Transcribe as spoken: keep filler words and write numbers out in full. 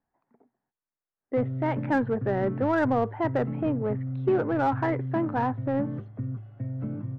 This set comes with an adorable Peppa Pig with cute little heart sunglasses.